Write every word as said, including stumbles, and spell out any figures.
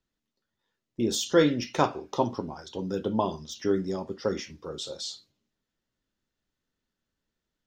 The estranged couple compromised on their demands during the arbitration process.